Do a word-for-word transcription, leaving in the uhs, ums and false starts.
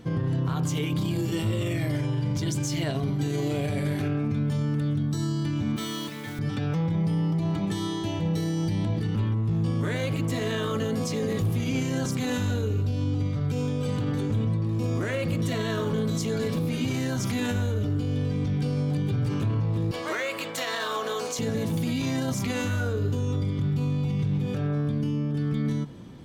I'll take you there, just tell me where. Break it down until it feels good. Break it down until it feels good. Break it down until it feels good.